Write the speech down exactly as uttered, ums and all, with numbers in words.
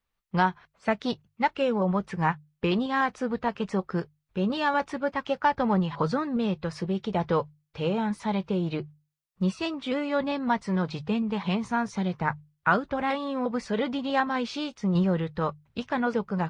が、先、な形を持つが、ベニアワツブタケ属、ベニアワツブタケ科ともに保存名とすべきだと提案されている。にせんじゅうよねん末の時点で編纂されたアウトライン・オブ・ソルディリア・マイシーツによると、以下の属が